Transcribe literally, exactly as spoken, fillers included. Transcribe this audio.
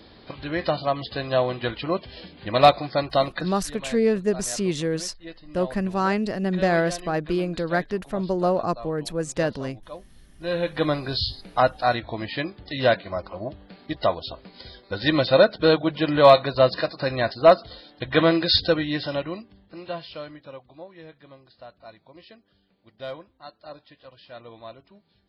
musketry of the besiegers, though confined and embarrassed by being directed from below upwards, was deadly. በዚህ መሰረት በጉጅሌው አገዛዝ ቀጥተኛ ትዕዛዝ ህገ መንግስት ተብዬ ሰነዱን እንዳሻው የሚተረጉመው የህገ መንግስት አጣሪ ኮሚሽን ጉዳዩን አጣርቼ ጨርሻለሁ በማለቱ